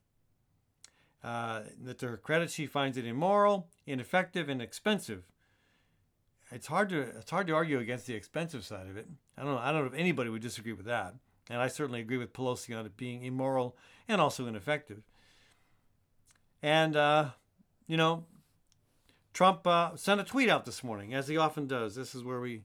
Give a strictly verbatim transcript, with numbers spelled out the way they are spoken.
Uh, that the credit chief finds it immoral, ineffective, and expensive. It's hard to it's hard to argue against the expensive side of it. I don't know. I don't know if anybody would disagree with that. And I certainly agree with Pelosi on it being immoral and also ineffective. And uh, you know, Trump uh, sent a tweet out this morning, as he often does. This is where we